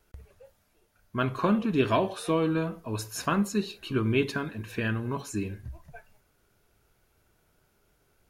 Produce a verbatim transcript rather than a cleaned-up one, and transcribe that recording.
Man konnte die Rauchsäule aus zwanzig Kilometern Entfernung noch sehen.